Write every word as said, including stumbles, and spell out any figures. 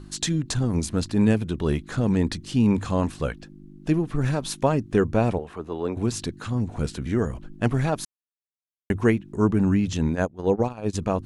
two tongues must inevitably come into keen conflict. They will perhaps fight their battle for the linguistic conquest of Europe, and perhaps a great urban region that will arise about